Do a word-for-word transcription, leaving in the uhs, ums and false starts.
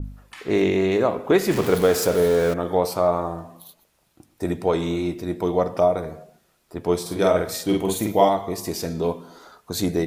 E no, questi potrebbe essere una cosa, te li puoi, te li puoi guardare, te li puoi studiare, questi due posti qua, questi essendo così dei